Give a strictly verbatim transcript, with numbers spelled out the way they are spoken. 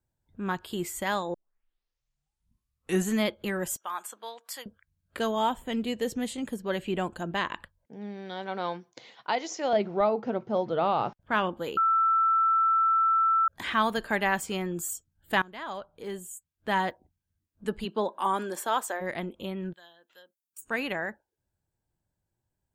Maquis cell. Isn't it irresponsible to go off and do this mission? Because what if you don't come back? Mm, I don't know. I just feel like Ro could have pulled it off. Probably. How the Cardassians found out is that the people on the saucer and in the, the freighter